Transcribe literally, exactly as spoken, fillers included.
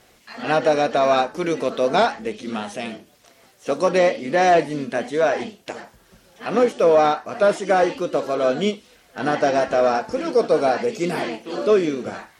あなた方は来ることができません。そこでユダヤ人たちは言った。あの人は私が行くところにあなた方は来ることができないというが、